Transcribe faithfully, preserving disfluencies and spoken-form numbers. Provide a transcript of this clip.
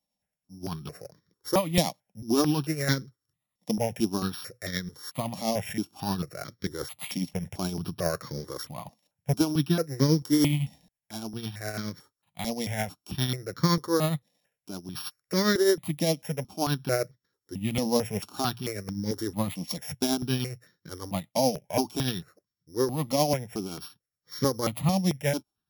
wonderful. So yeah, we're looking at the multiverse, and somehow she's part of that because she's been playing with the Darkhold as well. But then we get Loki, and we have and we have Kang the Conqueror. That we started to get to the point that the universe was cracking and the multiverse was expanding, and I'm like, oh, okay, we're we're going for this. So by the time we get